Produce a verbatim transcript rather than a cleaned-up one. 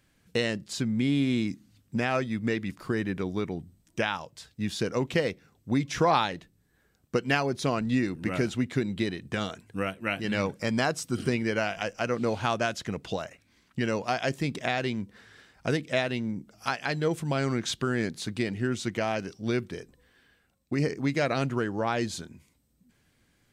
And to me, now you've maybe created a little doubt. You said, okay, we tried, but now it's on you because right. we couldn't get it done. Right, right. You know, and that's the thing that I, I don't know how that's going to play. You know, I, I think adding, I think adding, I, I know from my own experience, again, here's the guy that lived it. We we got Andre Rison